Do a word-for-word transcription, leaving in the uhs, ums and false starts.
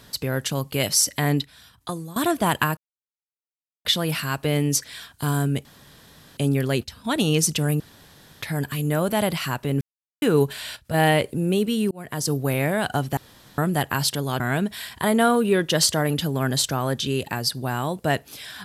spiritual gifts. And a lot of that actually happens um, in your late twenties during turn. I know that it happened for you, but maybe you weren't as aware of that term, that astrological term. And I know you're just starting to learn astrology as well, but